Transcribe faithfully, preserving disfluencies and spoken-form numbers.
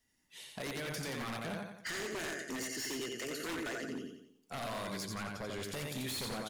How you doing today, Monica? Hi, Brett. Nice to see you. Thanks for inviting me. Oh, it is my pleasure. Thank you so much